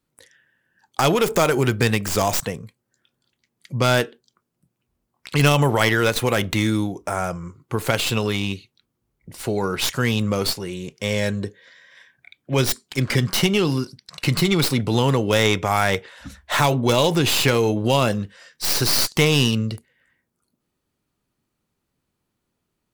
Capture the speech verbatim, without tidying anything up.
I would have thought it would have been exhausting. But, you know, I'm a writer. That's what I do um, professionally for screen mostly, and was in continu- continuously blown away by how well the show, one, sustained